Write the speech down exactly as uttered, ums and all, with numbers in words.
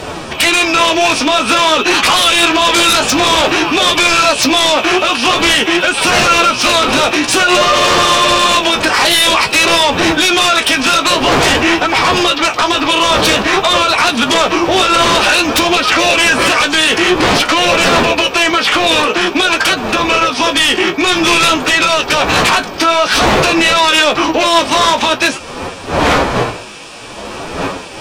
این ناموس مزار غير ما بالاسماء ما بالاسماء الظبي السيارة الثالثة. سلام وتحية واحترام لمالك الدرب الظبي محمد بن حمد بن راشد آل عذبة. ولا انتم مشكور يا الزعبي مشكور يا ابو بطي مشكور من قدم الظبي منذ الانطلاقة حتى خط النهاية واضافت